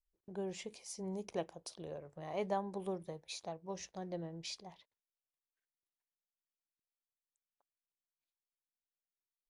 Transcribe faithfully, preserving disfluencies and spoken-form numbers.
görüşe kesinlikle katılıyorum ya. Eden bulur demişler. Boşuna dememişler.